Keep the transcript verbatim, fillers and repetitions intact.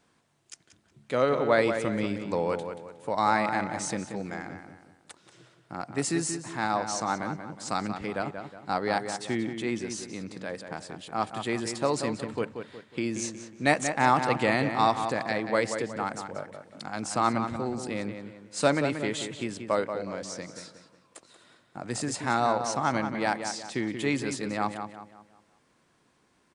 Go away from me, Lord, for I am a sinful man. Uh, this is how Simon, Simon Peter, uh, reacts to Jesus in today's passage. After Jesus tells him to put his nets out again after a wasted night's work, and Simon pulls in so many fish his boat almost sinks. Uh, this is how Simon reacts to Jesus in the afternoon.